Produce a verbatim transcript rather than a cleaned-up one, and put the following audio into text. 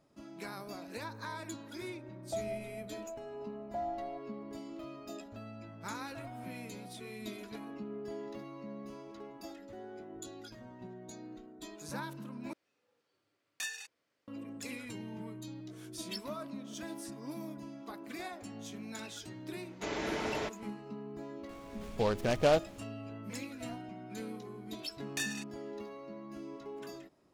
Говоря о любви тебе, о любви тебе. Завтра мы и увы, сегодня же целуй покрепче наши три любви. Forwards back up.